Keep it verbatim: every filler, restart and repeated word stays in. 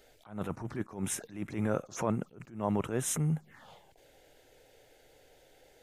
einer der Publikumslieblinge von Dynamo Dresden.